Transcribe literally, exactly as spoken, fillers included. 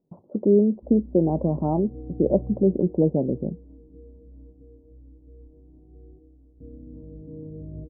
Zudem zieht Senator Harms sie öffentlich ins Lächerliche.